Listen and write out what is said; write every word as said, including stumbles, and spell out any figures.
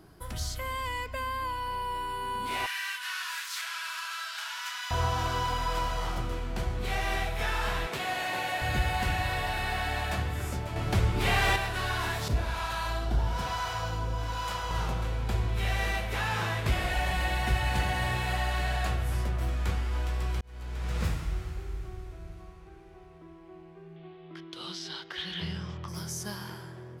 Кто закрыл глаза?